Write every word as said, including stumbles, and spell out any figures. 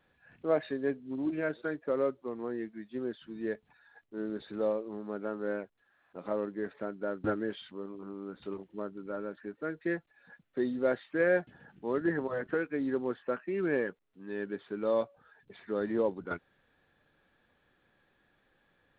ببخشید یک گروهی هستن که حالا به عنوان یک رژیم سوریه مثلا اومدن و قرار گرفتن در دمشق مثلا حکومت در دست گرفتن که پیوسته مورد حمایت‌های غیر مستقیم به اصطلاح اسرائیلی‌ها بودن.